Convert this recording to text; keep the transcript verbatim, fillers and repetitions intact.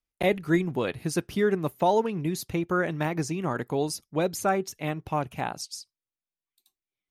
Ed Greenwood has appeared in the following newspaper and magazine articles, websites, and podcasts.